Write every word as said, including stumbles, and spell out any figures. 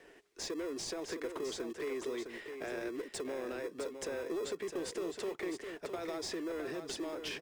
Saint Mirren's Celtic, of course, in Paisley um, tomorrow night, but uh, lots of people still talking about that Saint Mirren Hibs match